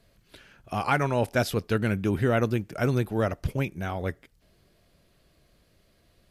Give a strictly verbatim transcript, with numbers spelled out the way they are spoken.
Uh, I don't know if that's what they're going to do here. I don't think I don't think we're at a point now. Like,